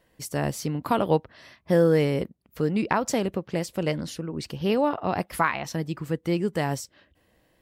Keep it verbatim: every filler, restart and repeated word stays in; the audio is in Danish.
Simon Kollerup havde øh, fået en ny aftale på plads for landets zoologiske haver og akvarier, så de kunne få dækket deres